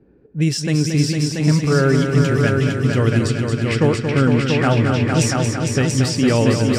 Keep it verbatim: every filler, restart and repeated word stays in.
These things, these, these temporary interventions, or these short-term challenges that you see all of this